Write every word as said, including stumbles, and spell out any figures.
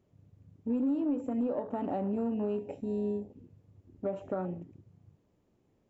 Winnie recently opened a new Mui Kee restaurant